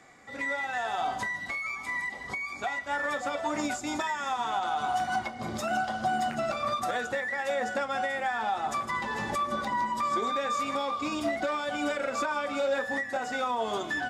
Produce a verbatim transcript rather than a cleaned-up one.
Privada Santa Rosa Purísima festeja de esta manera su decimoquinto aniversario de fundación.